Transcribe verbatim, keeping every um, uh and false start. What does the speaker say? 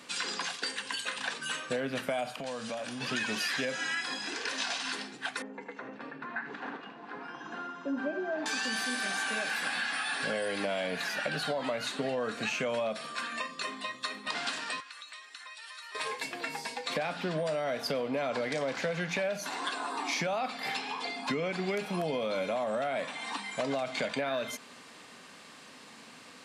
There's a fast forward button so you can skip. In videos you can see the score. Very nice. I just want my score to show up. Chapter one. Alright, so now do I get my treasure chest? Chuck, good with wood. Alright. Unlock Chuck. Now let's